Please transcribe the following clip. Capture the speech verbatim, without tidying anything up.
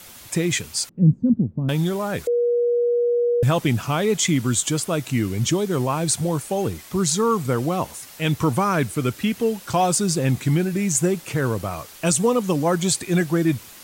and simplifying your life. Helping high achievers just like you enjoy their lives more fully, preserve their wealth, and provide for the people, causes, and communities they care about. As one of the largest integrated